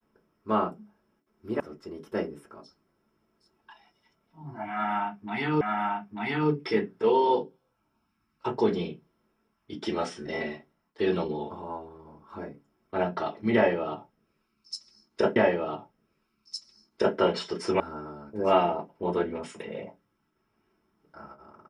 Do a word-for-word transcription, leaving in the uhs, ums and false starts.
まあ、未来どっちに行きたいですか？そうだな、迷うな、迷うけど、過去に行きますね。というのあも、あ、はい。まあ、なんか未来は、だ未来は、だったらちょっとつまああ、確かに。は戻りますね。あ